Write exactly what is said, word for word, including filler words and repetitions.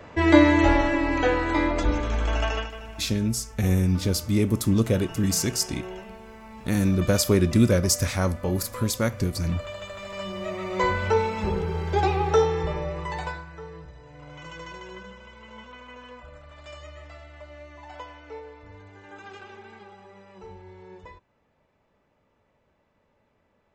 And just be able to look at it three sixty. And the best way to do that is to have both perspectives. And